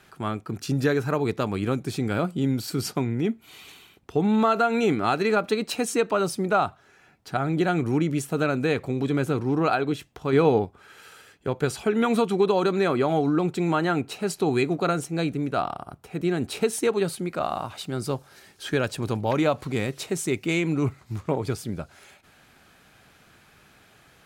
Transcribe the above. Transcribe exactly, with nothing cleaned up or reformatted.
그만큼 진지하게 살아보겠다 뭐 이런 뜻인가요? 임수성님. 봄마당님, 아들이 갑자기 체스에 빠졌습니다. 장기랑 룰이 비슷하다는데 공부 좀 해서 룰을 알고 싶어요. 옆에 설명서 두고도 어렵네요. 영어 울렁증 마냥 체스도 외국가라는 생각이 듭니다. 테디는 체스 해보셨습니까? 하시면서 수요일 아침부터 머리 아프게 체스의 게임 룰 물어오셨습니다.